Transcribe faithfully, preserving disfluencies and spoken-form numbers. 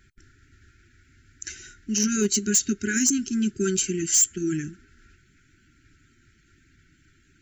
Джой, у тебя что, праздники не кончились, что ли?